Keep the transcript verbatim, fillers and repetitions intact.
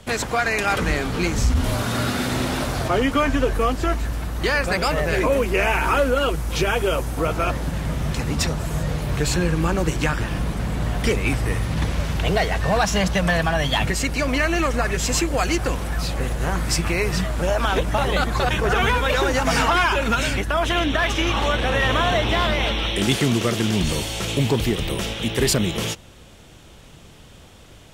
Square Garden, please. Are you going to the concert? Yes, the concert. Oh yeah, I love Jagger, brother. ¿Qué ha dicho? Que es el hermano de Jagger. ¿Qué dice? Venga ya, ¿cómo va a ser este hombre el hermano de Jagger? Que sí, tío, mírale los labios, si es igualito. Es verdad, sí que es. Llama, padre. Llama, llama, llama, llama. Estamos en un taxi con el hermano de Jagger. Elige un lugar del mundo, un concierto y tres amigos.